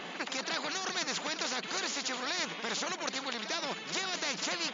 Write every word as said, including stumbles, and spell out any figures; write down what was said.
que trajo enormes descuentos a Courtesy Chevrolet, pero solo por tiempo limitado. Llévate el Chevy